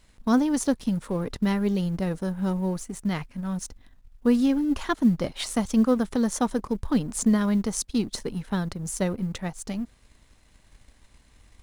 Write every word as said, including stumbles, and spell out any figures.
While he was looking for it, Mary leaned over her horse's neck and asked, "Were you and Cavendish setting all the philosophical points now in dispute that you found him so interesting?"